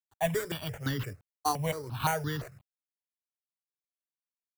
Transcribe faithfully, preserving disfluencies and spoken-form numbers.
and then the explanation of whether it was high risk